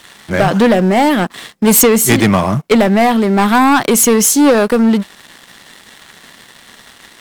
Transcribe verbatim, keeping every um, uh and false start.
bah, de la mer, mais c'est aussi... Et des marins. Et la mer, les marins, et c'est aussi, euh, comme le